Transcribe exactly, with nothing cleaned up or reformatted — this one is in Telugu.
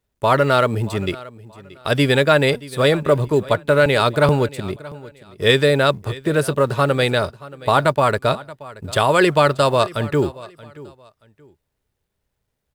పాడనారంభించింది. అది వినగానే స్వయంప్రభకు పట్టరాని ఆగ్రహం వచ్చింది. ఏదైనా భక్తిరస ప్రధానమైన పాట పాడక జావళి పాడతావా అంటూ